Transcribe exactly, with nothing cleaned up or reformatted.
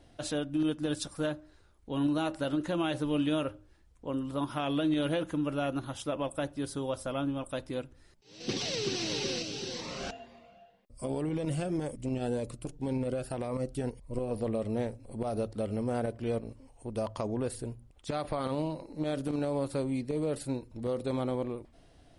aşağı düğretleri çıksa onun zatlarının kemayesi boluyor. Onlardan hallanıyor. Her kim bir zatdan haşlap alqaytıyor, suğa salam alqaytıyor. Awal bilen hem dünyadaki Türkmenlere salam etken rozalarını, ibadetlerini merakliyor. Huda kabul etsin. Jafanın merdimine olsa vide versin. Börde mana bol